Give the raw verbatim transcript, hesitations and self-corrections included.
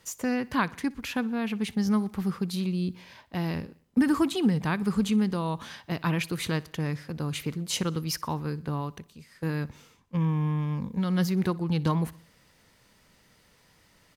Tak, czuję potrzebę, żebyśmy znowu powychodzili. My wychodzimy, tak? Wychodzimy do aresztów śledczych, do świetlic środowiskowych, do takich, no nazwijmy to ogólnie domów